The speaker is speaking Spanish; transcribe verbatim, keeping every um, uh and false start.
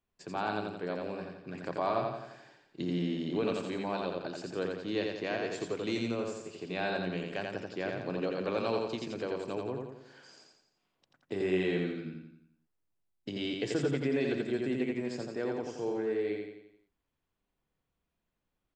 semana, nos pegamos una, una escapada y bueno, nos fuimos al, al centro de esquí a esquiar, es súper lindo, es genial, a mí me encanta esquiar. Bueno, yo en verdad no hago esquí, sino que hago snowboard. Eh, y eso es lo que tiene, lo que yo te diría que tiene Santiago por sobre